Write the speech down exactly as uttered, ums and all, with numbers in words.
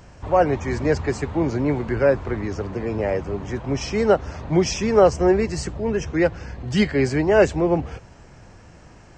Буквально через несколько секунд за ним выбегает провизор, догоняет его. Говорит, мужчина, мужчина, остановите секундочку, я дико извиняюсь, мы вам...